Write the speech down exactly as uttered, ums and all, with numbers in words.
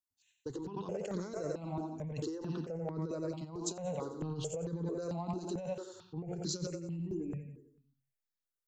لكن برضه امريكا معاها معادله امريكيه، ممكن تعمل معادله امريكيه وتسافر. عندنا استراليا برضه لها معادله كده وممكن تسافر.